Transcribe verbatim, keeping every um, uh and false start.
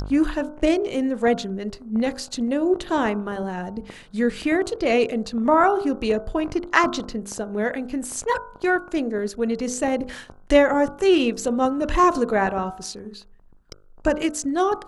You have been in the regiment next to no time, my lad. You're here today, and tomorrow you'll be appointed adjutant somewhere and can snap your fingers when it is said, 'There are thieves among the Pavlograd officers.' But it's not